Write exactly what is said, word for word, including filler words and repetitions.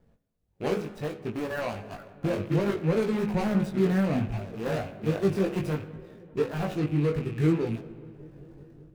What does it take to be an airline pilot? Yeah, what are, what are the requirements to be an airline pilot? Yeah, yeah. It's a, it's a, it, actually, if you look at the Google